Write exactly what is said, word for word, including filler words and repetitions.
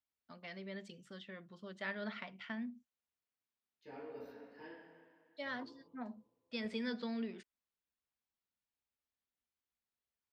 我感觉那边的景色确实不错，加州的海滩。加州的海滩，对啊，就是那种典型的棕榈